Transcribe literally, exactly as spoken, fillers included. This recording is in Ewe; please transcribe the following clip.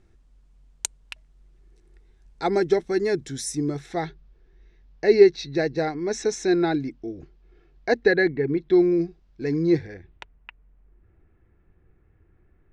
Amedzɔƒe nye du si me fa eye tsidzadza mesesẽna li o. Ete ɖe Gemito ŋu le anyiehe.